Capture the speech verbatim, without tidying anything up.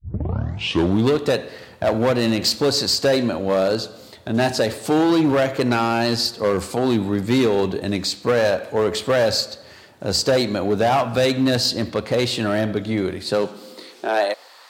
So we looked at, at what an explicit statement was, and that's a fully recognized or fully revealed and express or expressed a statement without vagueness, implication, or ambiguity. So uh,